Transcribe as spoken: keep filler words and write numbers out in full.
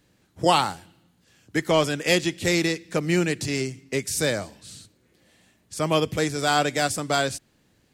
Why? Because an educated community excels. Some other places I would have got somebody